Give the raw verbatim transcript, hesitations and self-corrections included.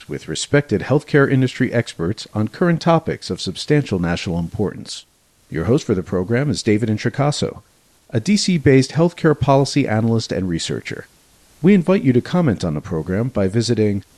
with respected healthcare industry experts on current topics of substantial national importance. Your host for the program is David Introcaso, a D C-based healthcare policy analyst and researcher. We invite you to comment on the program by visiting